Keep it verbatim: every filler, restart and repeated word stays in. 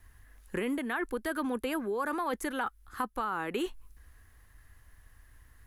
ரெண்டு நாள் புத்தக மூட்டைய ஓரமா வச்சிரலாம். அப்பாடி.